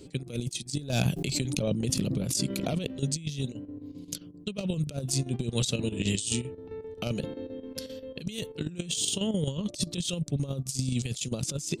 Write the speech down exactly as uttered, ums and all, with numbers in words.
que nous allons étudier là et que nous sommes capables de mettre en pratique. Avec nous diriger nous. Nous pas bon pas dire nous prions au nom de Jésus. Amen. Eh bien, leçon, hein, petite leçon pour mardi vingt-huit mars, c'est